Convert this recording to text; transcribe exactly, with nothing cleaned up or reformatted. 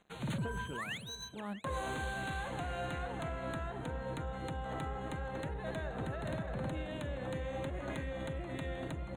Socialize. One.